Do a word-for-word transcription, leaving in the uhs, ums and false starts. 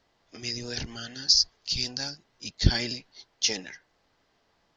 Medio hermanas Kendall y Kylie Jenner.